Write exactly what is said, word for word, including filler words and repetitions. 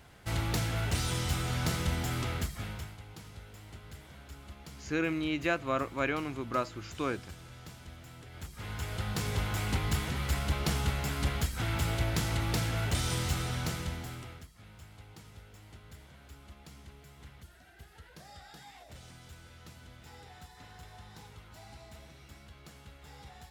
Сырым не едят, вареным выбрасывают. Что это?